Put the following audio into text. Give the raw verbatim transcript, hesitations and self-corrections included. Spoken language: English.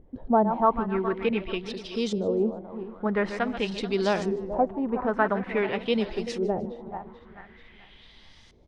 when helping you with guinea pigs occasionally, when there's something to be learned, partly because I don't fear a guinea pig's revenge.